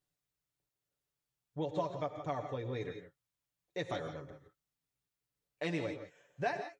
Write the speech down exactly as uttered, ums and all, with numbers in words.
We'll talk about the power play later, if I remember. Anyway, that